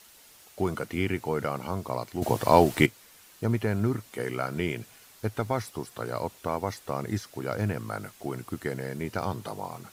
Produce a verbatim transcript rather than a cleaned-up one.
Kuinka tiirikoidaan hankalat lukot auki ja miten nyrkkeillään niin, että vastustaja ottaa vastaan iskuja enemmän kuin kykenee niitä antamaan.